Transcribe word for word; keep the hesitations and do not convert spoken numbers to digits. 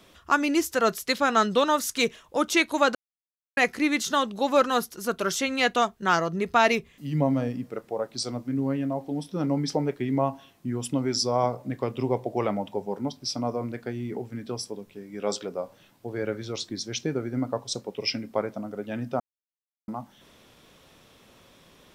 А министерот Стефан Андоновски очекува да е кривична одговорност за трошењето народни пари. Имаме и препораки за надминување на околностите, но мислам дека има и основи за некоја друга поголема одговорност и се надам дека и обвинителството ќе ги разгледа овие ревизорски извештаи да видиме како се потрошени парите на граѓаните.